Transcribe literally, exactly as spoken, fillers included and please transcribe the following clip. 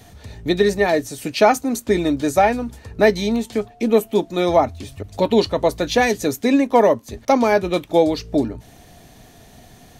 Відрізняється сучасним стильним дизайном, надійністю і доступною вартістю. Котушка постачається в стильній коробці та має додаткову шпулю.